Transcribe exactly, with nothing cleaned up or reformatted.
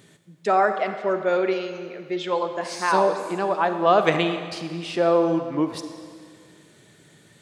dark and foreboding visual of the house. So, you know, I love any T V show, movies.